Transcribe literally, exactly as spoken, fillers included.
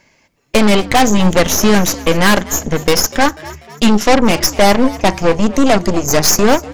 En el cas d'inversions en arts de pesca, informe extern que acrediti la utilització